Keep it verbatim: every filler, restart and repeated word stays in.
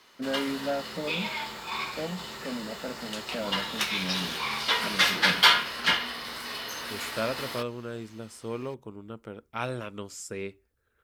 Una isla con o con una persona que habla continuamente al mismo tiempo. Estar atrapado en una isla solo con una persona. ¡Hala! No sé.